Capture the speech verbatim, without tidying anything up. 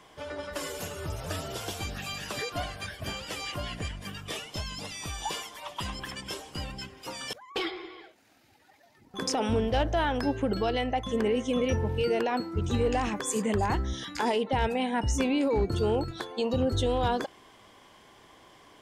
समुंदर तो आमको फुटबॉल एंता किंदरी किंदरी पकई देला पिटी देला हापसी देला आ इटा हमें हापसी भी होचू किंदरुचू